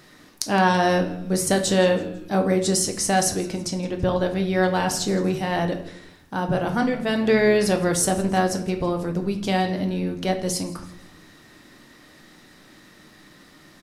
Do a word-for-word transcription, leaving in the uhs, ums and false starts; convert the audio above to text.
uh, was such an outrageous success. We continue to build every year. Last year we had uh, about one hundred vendors, over seven thousand people over the weekend, and you get this incredible